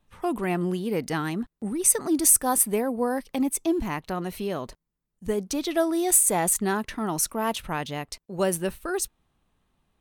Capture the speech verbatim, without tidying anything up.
program lead at Dime, recently discussed their work and its impact on the field. The digitally assessed nocturnal scratch project was the first